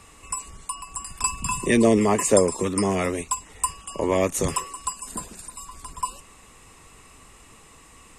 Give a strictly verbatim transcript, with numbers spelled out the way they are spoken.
Jedno od Maxa kod Malarvej ovaca.